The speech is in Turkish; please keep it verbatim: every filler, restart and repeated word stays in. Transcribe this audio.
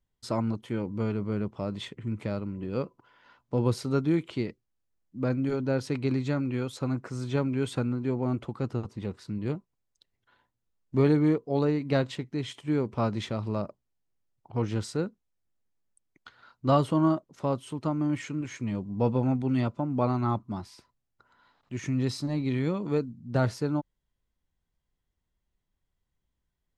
anlatıyor, böyle böyle padişah hünkârım diyor. Babası da diyor ki ben diyor derse geleceğim diyor, sana kızacağım diyor, sen de diyor bana tokat atacaksın diyor. Böyle bir olayı gerçekleştiriyor padişahla hocası. Daha sonra Fatih Sultan Mehmet şunu düşünüyor: babama bunu yapan bana ne yapmaz düşüncesine giriyor ve derslerine